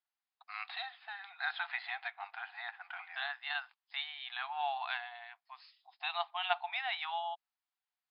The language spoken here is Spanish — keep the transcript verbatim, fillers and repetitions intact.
Sí, sí, es suficiente con tres días en realidad. Tres días, sí, y luego, eh, pues, ustedes nos ponen la comida y yo